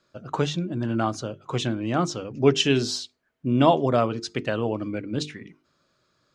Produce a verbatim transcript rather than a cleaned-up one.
a question and then an answer, a question and then the answer, which is not what I would expect at all in a murder mystery.